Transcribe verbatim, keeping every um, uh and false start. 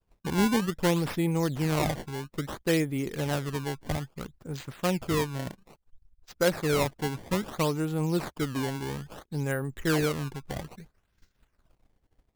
But neither diplomacy nor generosity could stay the inevitable conflict as the frontier advanced, especially after the French soldiers enlisted the Indians in their imperial enterprises.